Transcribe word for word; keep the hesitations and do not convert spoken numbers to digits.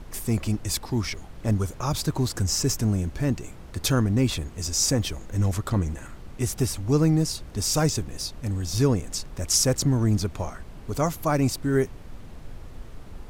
thinking is crucial, and with obstacles consistently impending, determination is essential in overcoming them. It's this willingness, decisiveness, and resilience that sets Marines apart. With our fighting spirit,